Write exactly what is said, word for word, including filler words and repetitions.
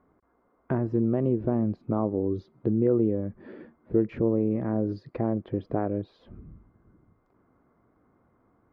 As in many Vance novels, the milieu virtually has character status.